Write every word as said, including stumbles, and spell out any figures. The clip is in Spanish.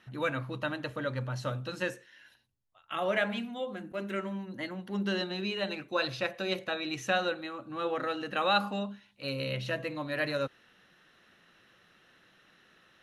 Y bueno, justamente fue lo que pasó. Entonces, ahora mismo me encuentro en un, en un punto de mi vida en el cual ya estoy estabilizado en mi nuevo rol de trabajo, eh, ya tengo mi horario de